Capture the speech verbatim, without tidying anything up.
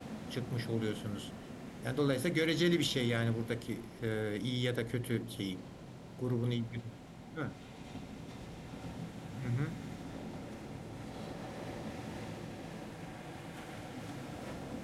çıkmış oluyorsunuz. Yani dolayısıyla göreceli bir şey yani buradaki e, iyi ya da kötü şeyi. Grubun iyi kötü. Değil mi? Hı hı.